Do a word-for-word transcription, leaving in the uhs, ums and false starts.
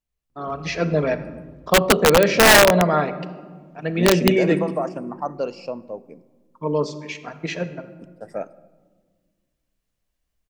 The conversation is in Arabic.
انا ما عنديش ادنى مانع. خطط يا باشا وانا معاك. انا من ايدك ماشي، دي نتقابل برضو لايدك. عشان نحضر الشنطة وكده. خلاص ماشي، ما عنديش ادنى مانع. اتفقنا.